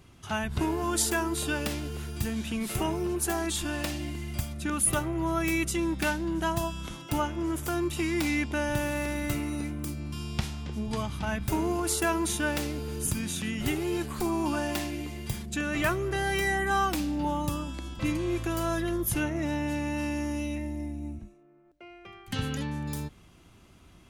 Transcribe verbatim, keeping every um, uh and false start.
还不想睡，任凭风在吹，就算我已经感到万分疲惫，我还不想睡，思绪已枯萎，这样的夜让我一个人醉。